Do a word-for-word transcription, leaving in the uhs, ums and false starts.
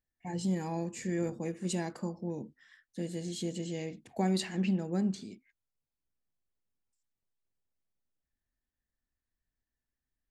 发信，然后去回复一下客户这这这些这些关于产品的问题。